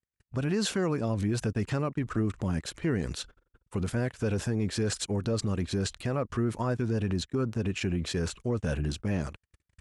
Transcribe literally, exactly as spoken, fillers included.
But it is fairly obvious that they cannot be proved by experience, for the fact that a thing exists or does not exist cannot prove either that it is good that it should exist or that it is bad.